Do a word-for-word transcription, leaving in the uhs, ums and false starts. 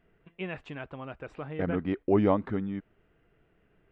Én ezt csináltam a Tesla helyében. Emögé olyan könnyű